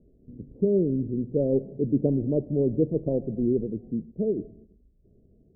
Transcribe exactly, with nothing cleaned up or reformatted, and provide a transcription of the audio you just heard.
to change, and so it becomes much more difficult to be able to keep pace.